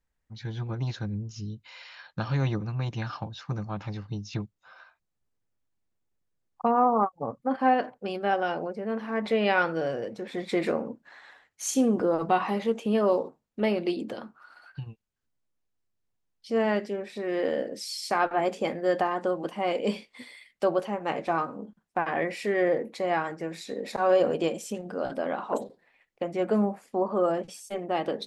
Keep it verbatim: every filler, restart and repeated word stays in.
就如果力所能及，然后又有那么一点好处的话，他就会救。哦，那他明白了。我觉得他这样的就是这种性格吧，还是挺有魅力的。嗯，现在就是傻白甜的，大家都不太都不太买账，反而是这样，就是稍微有一点性格的，然后感觉更符合现代的